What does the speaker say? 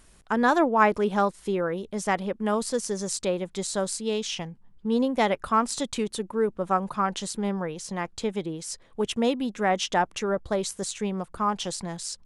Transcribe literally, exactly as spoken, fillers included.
Another widely held theory is that hypnosis is a state of dissociation, meaning that it constitutes a group of unconscious memories and activities which may be dredged up to replace the stream of consciousness.